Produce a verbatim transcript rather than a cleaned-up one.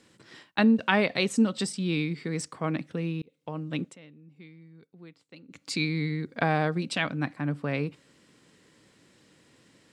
And I, it's not just you who is chronically on LinkedIn who would think to uh, reach out in that kind of way.